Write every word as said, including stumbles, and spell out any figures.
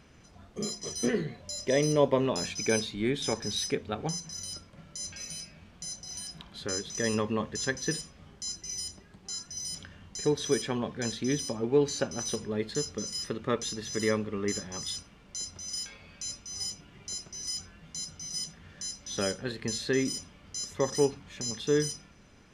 Gain knob I'm not actually going to use, so I can skip that one. So it's gain knob not detected. Kill switch I'm not going to use, but I will set that up later, but for the purpose of this video I'm going to leave it out. So as you can see, throttle, channel two,